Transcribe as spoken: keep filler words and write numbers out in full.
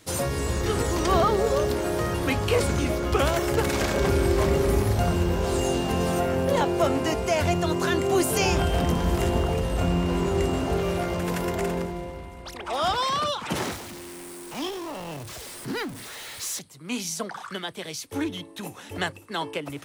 Oh, mais qu'est-ce qui se passe? La pomme de terre est en train de pousser. Oh! Mmh. Cette maison ne m'intéresse plus du tout, maintenant qu'elle n'est